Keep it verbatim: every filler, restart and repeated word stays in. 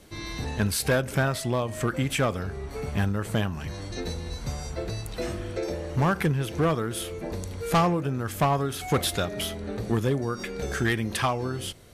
and steadfast love for each other and their family. Mark and his brothers followed in their father's footsteps, where they worked creating towers